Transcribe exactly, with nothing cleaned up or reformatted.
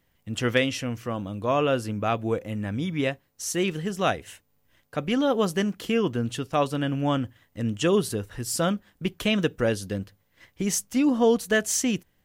Intervention from Angola, Zimbabwe and Namibia saved his life. Kabila was then killed in two thousand one and Joseph, his son, became the president. He still holds that seat